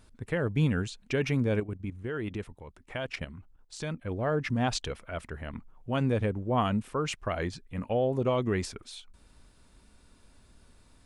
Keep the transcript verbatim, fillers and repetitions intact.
The Carabiners, judging that it would be very difficult to catch him, sent a large mastiff after him, one that had won first prize in all the dog races.